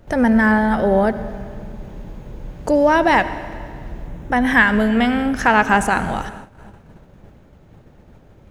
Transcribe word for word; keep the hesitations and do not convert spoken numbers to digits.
แต่มันนานแล้วนะโอ๊ตกูว่าแบบปัญหามึงแม่งคาราคาซังว่ะ